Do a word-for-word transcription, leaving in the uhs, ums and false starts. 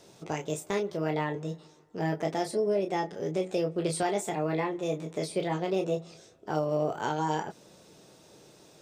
پاکستان کې ولاړ دی. که تاسو وګورئ دا دلته یو پولیس والا سره ولاړ دی، د تصویر راغلی دی او هغه